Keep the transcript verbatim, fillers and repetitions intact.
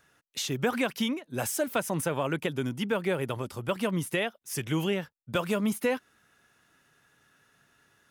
Chez Burger King, la seule façon de savoir lequel de nos dix burgers est dans votre burger mystère, c'est de l'ouvrir. Burger mystère ?